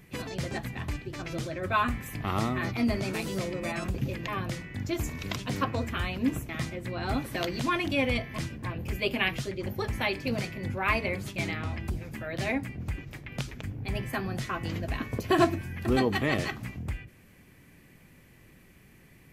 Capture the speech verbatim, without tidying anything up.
Currently the dust basket becomes a litter box, uh-huh. uh, and then they might roll around in um, just a couple times as well. So you want to get it, because um, they can actually do the flip side too, and it can dry their skin out even further. I think someone's hogging the bathtub. A little bit.